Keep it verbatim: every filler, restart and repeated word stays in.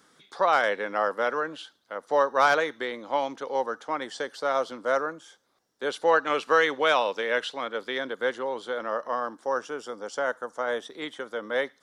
Pride in our veterans, uh, Fort Riley being home to over twenty-six thousand veterans. This fort knows very well the excellence of the individuals in our armed forces and the sacrifice each of them make